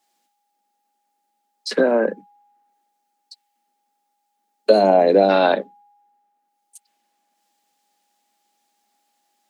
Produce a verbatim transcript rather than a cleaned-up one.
ใช่ได้ได้